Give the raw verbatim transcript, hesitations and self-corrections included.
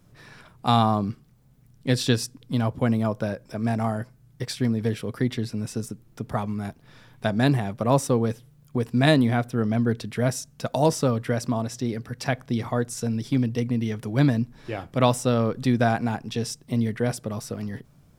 Um, it's just, you know, pointing out that, that men are extremely visual creatures, and this is the, the problem that, that men have. But also with, with men, you have to remember to dress, to also dress modesty and protect the hearts and the human dignity of the women. Yeah. But also do that not just in your dress, but also in your